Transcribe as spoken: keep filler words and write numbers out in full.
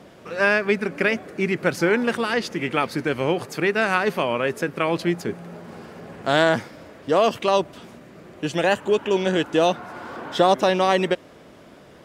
Äh, wieder geredet, Ihre persönliche Leistung. Ich glaube, Sie dürfen hoch zufrieden heimfahren in Zentralschweiz heute. Äh, ja, ich glaube, es ist mir recht gut gelungen heute. Ja. Schade, habe ich noch eine